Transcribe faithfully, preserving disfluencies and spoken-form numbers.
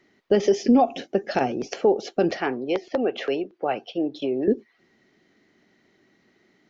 This is not the case for spontaneous symmetry breaking U.